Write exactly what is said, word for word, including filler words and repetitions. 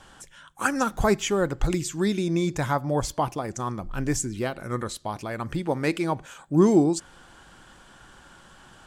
I'm not quite sure the police really need to have more spotlights on them. And this is yet another spotlight on people making up rules